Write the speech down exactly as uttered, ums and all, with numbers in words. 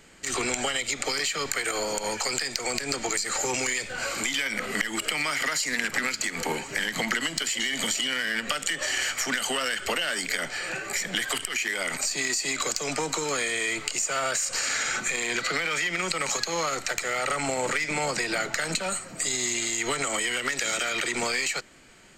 Con un buen equipo de ellos, pero contento, contento porque se jugó muy bien. Dylan, me gustó más Racing en el primer tiempo. En el complemento, si bien consiguieron el empate, fue una jugada esporádica. Les costó llegar. Sí, sí, costó un poco. Eh, quizás eh, los primeros diez minutos nos costó hasta que agarramos ritmo de la cancha y bueno, y obviamente agarrar el ritmo de ellos.